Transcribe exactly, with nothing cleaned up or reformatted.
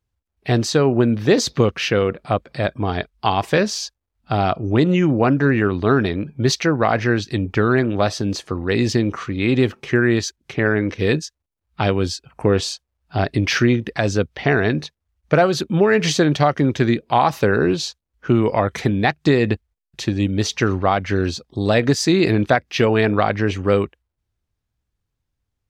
And so when this book showed up at my office, uh, When You Wonder You're Learning, Mister Rogers' Enduring Lessons for Raising Creative, Curious, Caring Kids, I was, of course, uh, intrigued as a parent, but I was more interested in talking to the authors who are connected to the Mister Rogers legacy. And in fact, Joanne Rogers wrote